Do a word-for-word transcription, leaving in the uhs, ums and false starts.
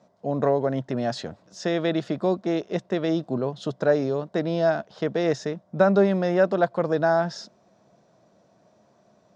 un robo con intimidación. Se verificó que este vehículo sustraído tenía G P S, dando de inmediato las coordenadas